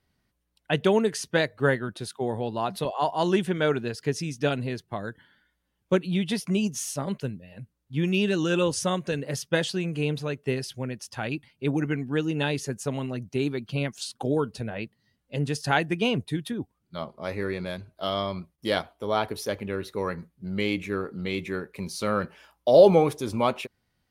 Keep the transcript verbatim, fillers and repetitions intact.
I don't expect Gregor to score a whole lot, so I'll, I'll leave him out of this because he's done his part. But you just need something, man. You need a little something, especially in games like this when it's tight. It would have been really nice had someone like David Kampf scored tonight and just tied the game two two. No, I hear you, man. Um, yeah, the lack of secondary scoring, major, major concern. Almost as much